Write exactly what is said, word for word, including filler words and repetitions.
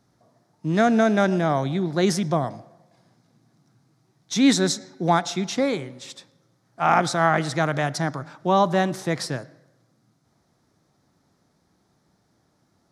No, no, no, no, you lazy bum. Jesus wants you changed. Oh, I'm sorry, I just got a bad temper. Well, then fix it.